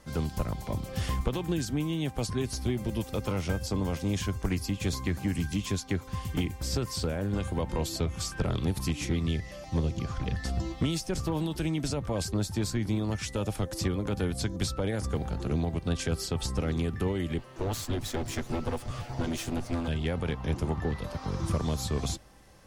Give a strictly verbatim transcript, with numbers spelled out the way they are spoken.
Трампом. Подобные изменения впоследствии будут отражаться на важнейших политических, юридических и социальных вопросах страны в течение многих лет. Министерство внутренней безопасности Соединенных Штатов активно готовится к беспорядкам, которые могут начаться в стране до или после всеобщих выборов, намеченных на ноябрь этого года. Такую информацию